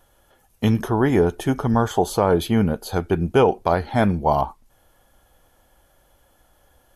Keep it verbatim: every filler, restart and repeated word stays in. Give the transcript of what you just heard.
In Korea, two commercial-size units have been built by Hanwha.